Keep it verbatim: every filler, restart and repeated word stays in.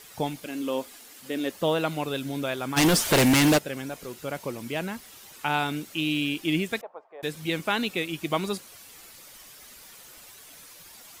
cómprenlo, denle todo el amor del mundo a El Amainos, tremenda, tremenda productora colombiana. Um, y, y dijiste que, pues, que eres bien fan y que, y que vamos a